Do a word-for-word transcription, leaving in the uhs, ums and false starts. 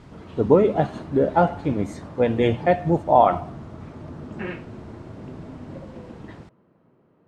The boy asked the alchemist when they had moved on.